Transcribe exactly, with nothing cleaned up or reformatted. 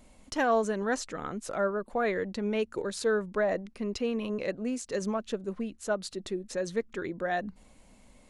Hotels and restaurants are required to make or serve bread containing at least as much of the wheat substitutes as Victory bread.